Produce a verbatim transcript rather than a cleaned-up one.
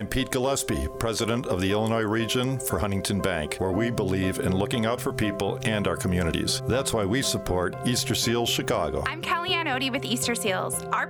I'm Pete Gillespie, president of the Illinois region for Huntington Bank, where we believe in looking out for people and our communities. That's why we support Easter Seals Chicago. I'm Kellyanne Odie with Easter Seals. Our